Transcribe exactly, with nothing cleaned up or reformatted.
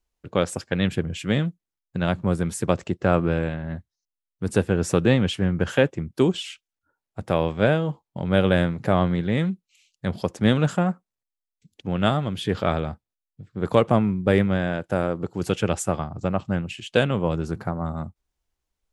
לכל השחקנים שהם יושבים, זה נראה כמו איזה מסיבת כיתה בבית ספר יסודי, הם יושבים בחטא עם טוש, אתה עובר, אומר להם כמה מילים, הם חותמים לך, תמונה, ממשיך הלאה. וכל פעם באים אתה בקבוצות של עשרה, אז אנחנו היינו ששתנו ועוד איזה כמה